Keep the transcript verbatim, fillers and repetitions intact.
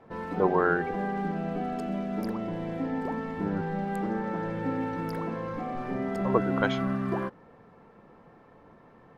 the word. Hmm. Oh, good question.